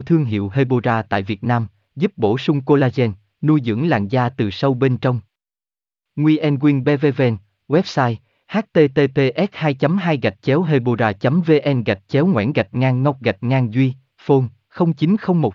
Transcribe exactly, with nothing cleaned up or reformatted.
thương hiệu Hebora tại Việt Nam, giúp bổ sung collagen, nuôi dưỡng làn da từ sâu bên trong. Nguyen Nguyen bê vê vê en, website h t t p s hai chấm hai gạch chéo hebora chấm v n gạch chéo ngoãn gạch ngang ngọc gạch ngang duy, phone không chín không một